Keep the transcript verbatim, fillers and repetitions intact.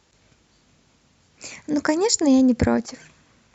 ну конечно я не против